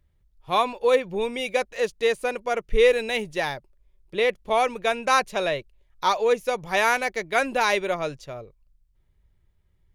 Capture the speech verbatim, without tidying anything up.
हम ओहि भूमिगत स्टेशन पर फेर नहि जायब। प्लेटफॉर्म गन्दा छलैक आ ओहिसँ भयानक गन्ध आबि रहल छल।